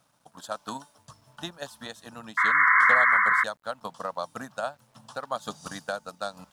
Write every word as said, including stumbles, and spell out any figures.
dua puluh satu, tim S B S Indonesia telah mempersiapkan beberapa berita, termasuk berita tentang